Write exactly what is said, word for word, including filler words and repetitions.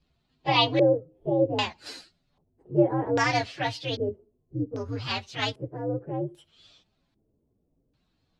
But I will say that there are a lot of frustrated people who have tried to follow Christ.